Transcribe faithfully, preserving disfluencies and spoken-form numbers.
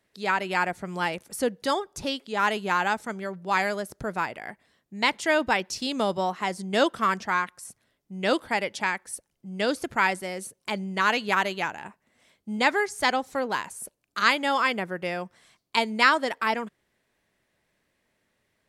yada yada from life. So don't take yada yada from your wireless provider. Metro by T-Mobile has no contracts, no credit checks, no surprises, and not a yada yada. Never settle for less. I know I never do. And now that I don't